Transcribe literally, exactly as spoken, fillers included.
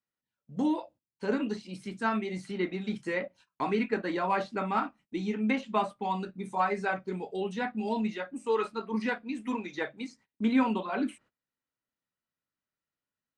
Bu tarım dışı istihdam verisiyle birlikte Amerika'da yavaşlama ve yirmi beş baz puanlık bir faiz arttırımı olacak mı olmayacak mı? Sonrasında duracak mıyız, durmayacak mıyız? Milyon dolarlık